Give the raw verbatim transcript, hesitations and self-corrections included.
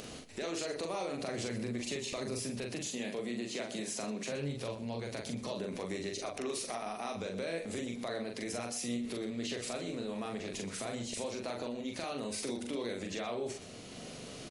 Ja już żartowałem tak, że gdyby chcieć bardzo syntetycznie powiedzieć, jaki jest stan uczelni, to mogę takim kodem powiedzieć A plus, A A A, B B, wynik parametryzacji, którym my się chwalimy, no mamy się czym chwalić, tworzy taką unikalną strukturę wydziałów.